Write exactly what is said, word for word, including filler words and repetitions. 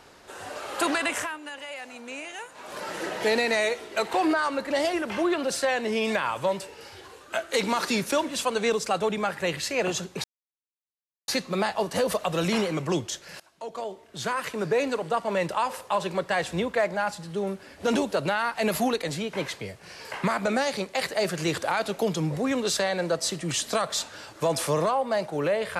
Toen ben ik gaan uh, reanimeren. Nee, nee, nee. Er komt namelijk een hele boeiende scène hierna. Want uh, ik mag die filmpjes van De Wereld Slaat Door, die mag ik regisseren. Dus ik zit bij mij altijd heel veel adrenaline in mijn bloed. Ook al zaag je mijn been er op dat moment af, als ik Matthijs van Nieuwkerk naast zit te doen, dan doe ik dat na en dan voel ik en zie ik niks meer. Maar bij mij ging echt even het licht uit. Er komt een boeiende scène en dat ziet u straks. Want vooral mijn collega